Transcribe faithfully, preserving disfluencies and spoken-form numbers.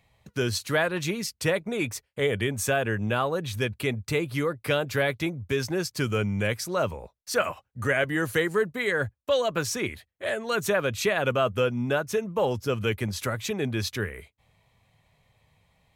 The strategies, techniques, and insider knowledge that can take your contracting business to the next level. So, grab your favorite beer, pull up a seat, and let's have a chat about the nuts and bolts of the construction industry.